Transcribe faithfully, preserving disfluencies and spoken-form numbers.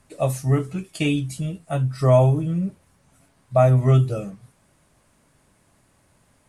Of replicating a drawing by Rodin.